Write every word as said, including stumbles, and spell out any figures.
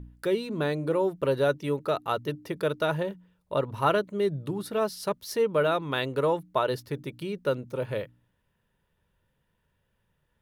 कई मैंग्रोव प्रजातियों का आतिथ्य करता है और भारत में दूसरा सबसे बड़ा मैंग्रोव पारिस्थितिकी तंत्र है।